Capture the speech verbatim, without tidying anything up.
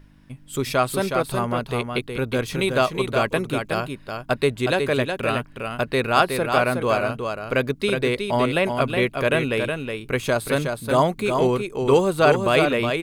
ਸੁਸ਼ਾਸਨ ਪ੍ਰਥਾਵਾਂ ਤੇ ਇੱਕ ਪ੍ਰਦਰਸ਼ਨੀ ਦਾ ਉਦਘਾਟਨ ਕੀਤਾ ਅਤੇ ਜ਼ਿਲ੍ਹਾ ਕਲੈਕਟਰਾਂ ਅਤੇ ਰਾਜ ਸਰਕਾਰਾਂ ਦੁਆਰਾ ਪ੍ਰਗਤੀ ਦੇ ਔਨਲਾਈਨ ਅਪਡੇਟ ਕਰਨ ਲਈ ਪ੍ਰਸ਼ਾਸਨ ਗਾਂਵ ਕੀ ਓਰ ਦੋ ਹਜ਼ਾਰ ਬਾਈ ਲਈ